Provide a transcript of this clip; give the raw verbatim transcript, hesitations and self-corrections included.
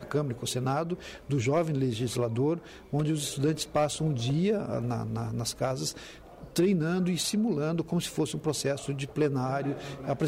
Câmara e com o Senado, do jovem legislador, onde os estudantes passam um dia na, na, nas casas treinando e simulando como se fosse um processo de plenário,